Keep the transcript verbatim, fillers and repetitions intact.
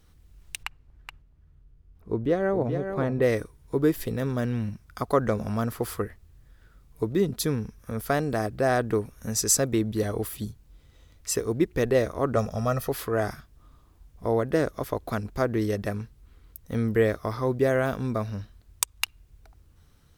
Obiara wɔ ho kwan dɛ obefi ne man mu akɔdɔm ɔman fofor. Obi ntum mfa ndaadaa do nsesa beebi a ofi. Sɛ obi pɛ dɛ ɔdɔm ɔman fofor a, ɔwɔ dɛ ɔfa kwan pa do yɛ dɛm mbrɛ ɔhaw biara mba ho.